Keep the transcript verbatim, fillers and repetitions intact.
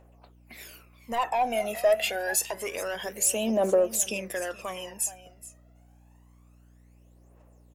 Not all manufacturers of the era had the same number of scheme for their planes.